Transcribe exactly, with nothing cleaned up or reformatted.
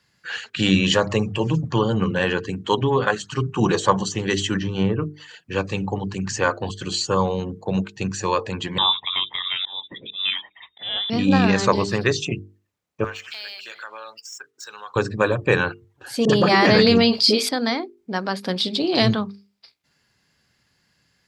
que já tem todo o plano, né? Já tem toda a estrutura, é só você investir o dinheiro, já tem como tem que ser a construção, como que tem que ser o atendimento, e é só você Verdade. investir. Eu acho que isso daqui acaba se- sendo uma coisa que vale a pena. Sim, Você e a área bacana aqui. alimentícia, né? Dá bastante dinheiro.